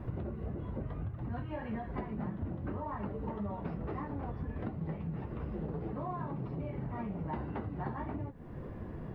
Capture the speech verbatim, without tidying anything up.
乗り降りの際はドア一方のボタンをチェックして、ドアを閉める際には周りの